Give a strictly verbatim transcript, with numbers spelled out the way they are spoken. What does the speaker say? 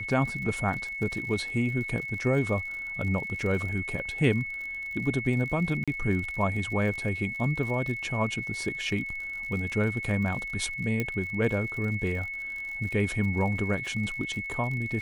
doubted the fact that it was he who kept the drover, and not the drover who kept him, it would have been abundantly proved by his way of taking undivided charge of the six sheep when the drover came out besmeared with red ochre and beer, and gave him wrong directions which he calmly did